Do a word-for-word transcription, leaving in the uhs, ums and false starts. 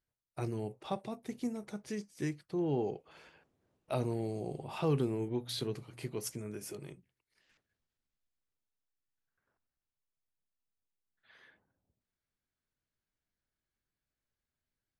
あの、パパ的な立ち位置でいくと、あの、ハウルの動く城とか結構好きなんですよね。